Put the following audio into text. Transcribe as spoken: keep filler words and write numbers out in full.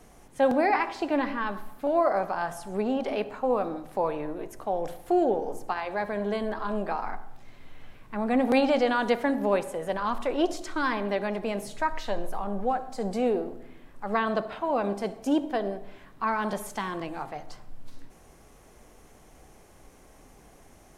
So we're actually going to have four of us read a poem for you. It's called Fools by Reverend Lynn Ungar. And we're going to read it in our different voices. And after each time, there are going to be instructions on what to do around the poem to deepen our understanding of it.